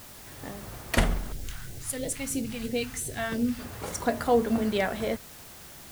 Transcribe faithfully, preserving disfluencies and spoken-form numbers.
So let's go see the guinea pigs. Um, it's quite cold and windy out here.